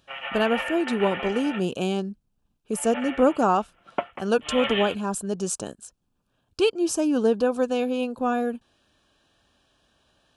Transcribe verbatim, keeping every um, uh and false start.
but I'm afraid you won't believe me, and—" He suddenly broke off and looked toward the White House in the distance. "Didn't you say you lived over there?" he inquired.